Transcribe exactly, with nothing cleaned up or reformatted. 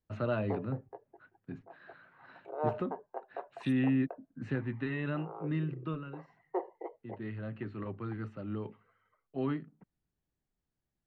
pasar algo, ¿no? Pues, ¿listo? Si, si a ti te dieran mil dólares y te dijeran que solo puedes gastarlo hoy